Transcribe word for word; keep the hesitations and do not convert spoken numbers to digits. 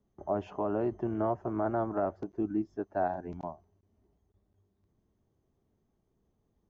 آشغالای تو ناف منم رفته تو لیست تحریما.